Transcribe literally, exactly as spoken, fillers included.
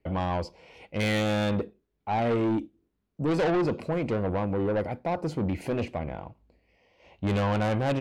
miles. And I, there's always a point during a run where you're like, I thought this would be finished by now. You know, and I imagine